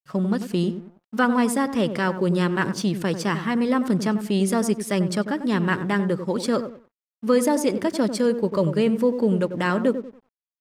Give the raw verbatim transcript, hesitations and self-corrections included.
không mất phí. Và ngoài ra thẻ cào của nhà mạng chỉ phải trả hai mươi lăm phần trăm phí giao dịch dành cho các nhà mạng đang được hỗ trợ. Với giao diện các trò chơi của cổng game vô cùng độc đáo được